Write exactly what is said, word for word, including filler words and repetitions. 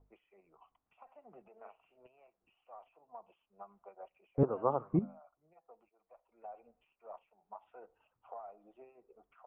bir şey yok. Zaten dedilər ki, niyə üstü açılmadısından bu qədər keçir? Metodu cür qətillərin üstü açılması faizi